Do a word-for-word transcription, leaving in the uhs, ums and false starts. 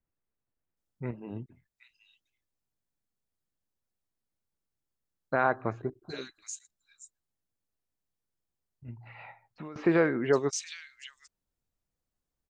Ah, com certeza. Se você já, já ouviu...